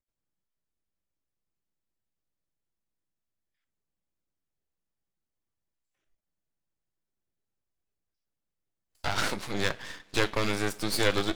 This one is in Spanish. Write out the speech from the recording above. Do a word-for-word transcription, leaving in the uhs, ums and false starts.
Ah, pues ya, ya conoces tu ciudad.